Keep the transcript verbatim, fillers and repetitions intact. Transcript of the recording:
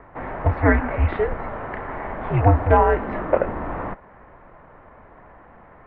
was very patient. He was not